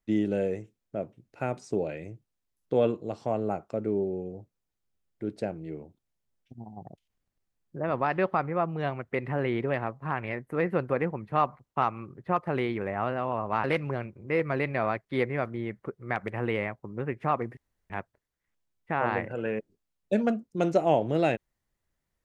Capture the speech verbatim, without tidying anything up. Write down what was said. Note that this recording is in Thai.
ดีเลยแบบภาพสวยตัวละครหลักก็ดูดูแจ่มอยู่ใช่แล้วแบบว่าด้วยความที่ว่าเมืองมันเป็นทะเลด้วยครับภาคเนี้ยด้วยส่วนตัวที่ผมชอบความชอบทะเลอยู่แล้วแล้วแบบว่าเล่นเมืองได้มาเล่นแบบว่าเกมที่แบบมีแมปเป็นทะเลครับผมรู้สึกชอบเป็นพิเศษครับใช่ ความเป็นทะเลเอ๊ะมันมันจะออกเมื่อไหร่